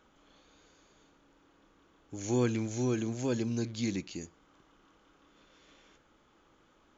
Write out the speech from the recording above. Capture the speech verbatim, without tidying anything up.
валим валим валим на гелике